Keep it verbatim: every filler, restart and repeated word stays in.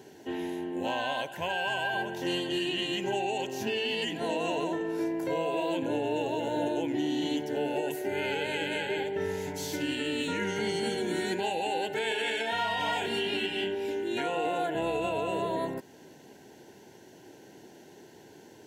若き命のこの身とせ死ゆの出会いよろ